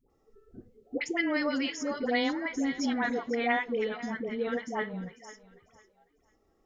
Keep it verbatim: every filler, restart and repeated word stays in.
Este nuevo disco traía una esencia más rockera que los anteriores álbumes.